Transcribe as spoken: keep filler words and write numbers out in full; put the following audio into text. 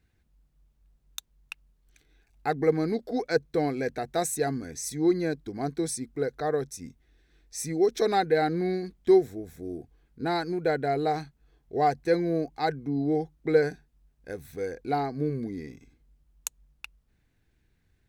Agblemenuku etɔ̃ le tata sia me siwo nye tomatosi kple karɔti si wotsɔna ɖea nu to vovo na nuɖaɖa la woate ŋu aɖu wo kple eve la mumue.